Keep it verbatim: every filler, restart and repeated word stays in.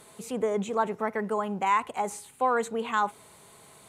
You see the geologic record going back as far as we have